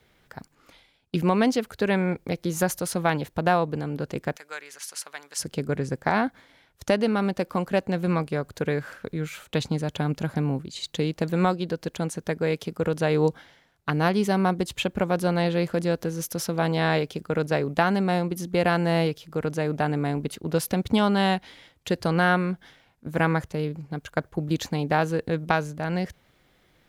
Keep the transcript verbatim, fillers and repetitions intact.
I w momencie, w którym jakieś zastosowanie wpadałoby nam do tej kategorii zastosowań wysokiego ryzyka, wtedy mamy te konkretne wymogi, o których już wcześniej zaczęłam trochę mówić. Czyli te wymogi dotyczące tego, jakiego rodzaju analiza ma być przeprowadzona, jeżeli chodzi o te zastosowania, jakiego rodzaju dane mają być zbierane, jakiego rodzaju dane mają być udostępnione, czy to nam w ramach tej na przykład publicznej bazy, bazy danych,